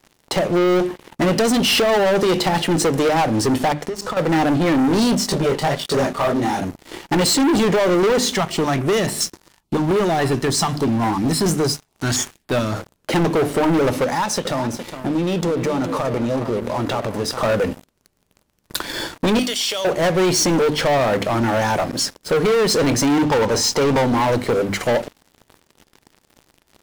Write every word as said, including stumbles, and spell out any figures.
and it doesn't show all the attachments of the atoms. In fact, this carbon atom here needs to be attached to that carbon atom. And as soon as you draw the Lewis structure like this, you'll realize that there's something wrong. This is the, the, the chemical formula for acetone, and we need to have drawn a carbonyl group on top of this carbon. We need to show every single charge on our atoms. So here's an example of a stable molecule